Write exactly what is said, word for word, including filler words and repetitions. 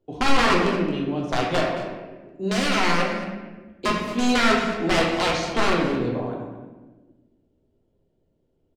Hold on, give me once I go. Now, it feels like our story will live on.